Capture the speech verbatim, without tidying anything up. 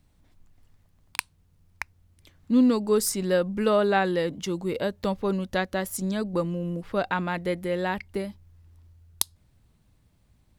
Nunogo si le blɔ la le dzogoe etɔ̃ ƒe nutata si nye gbemumu ƒe amadede la te.